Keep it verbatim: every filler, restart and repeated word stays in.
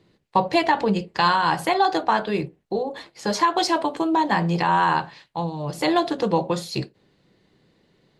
뷔페다 보니까 샐러드 바도 있고, 그래서 샤브샤브뿐만 아니라, 어, 샐러드도 먹을 수 있고,